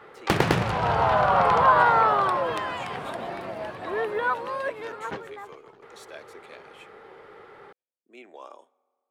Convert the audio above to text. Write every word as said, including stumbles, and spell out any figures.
Taking a trophy photo with the stacks of cash. Meanwhile,